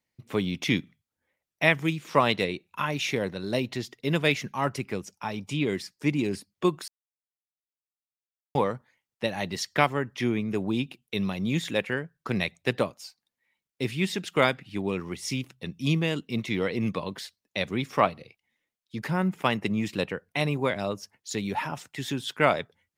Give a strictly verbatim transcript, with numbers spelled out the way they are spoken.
for you too. Every Friday, I share the latest innovation articles, ideas, videos, books, more that I discovered during the week in my newsletter, Connect the Dots. If you subscribe, you will receive an email into your inbox every Friday. You can't find the newsletter anywhere else, so you have to subscribe.